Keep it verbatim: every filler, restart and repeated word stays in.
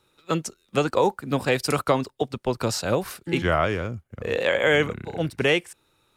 Want wat ik ook nog even terugkomend op de podcast zelf. Ik, ja, ja. ja. Er, er ontbreekt